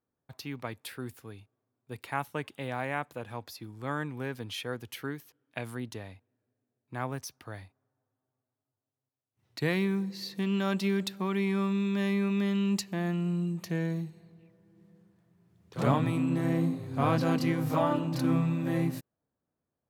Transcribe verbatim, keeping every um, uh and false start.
Brought to you by Truthly, the Catholic A I app that helps you learn, live, and share the truth every day. Now let's pray. Deus in adiutorium meum intente, Domine ad adiuvantum me